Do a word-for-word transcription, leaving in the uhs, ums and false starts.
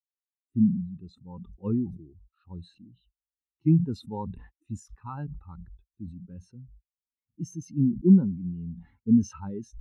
Finden Sie das Wort Euro scheußlich? Klingt das Wort Fiskalpakt für Sie besser? Ist es Ihnen unangenehm, wenn es heißt,